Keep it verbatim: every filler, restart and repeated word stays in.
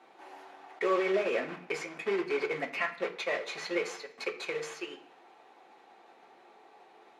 Dorylaeum is included in the Catholic Church's list of titular see.